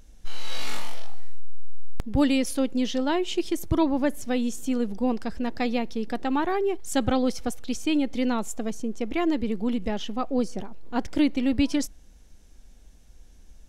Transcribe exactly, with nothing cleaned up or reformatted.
Более сотни желающих испробовать свои силы в гонках на каяке и катамаране собралось в воскресенье тринадцатого сентября на берегу Лебяжьего озера. Открытый любительский